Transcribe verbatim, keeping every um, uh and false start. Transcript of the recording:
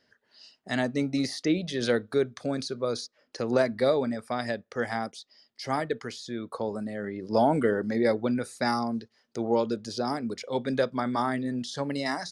And I think these stages are good points of us to let go. And if I had perhaps tried to pursue culinary longer, maybe I wouldn't have found the world of design, which opened up my mind in so many aspects.